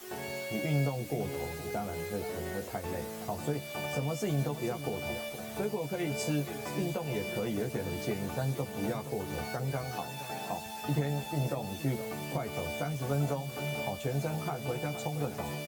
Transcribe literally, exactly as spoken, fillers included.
你运动过头，你当然会可能会太累。好，所以什么事情都不要过头。水果可以吃，运动也可以，而且很建议，但是都不要过头，刚刚好。好，一天运动你去快走三十分钟，好，全身汗，回家冲个澡。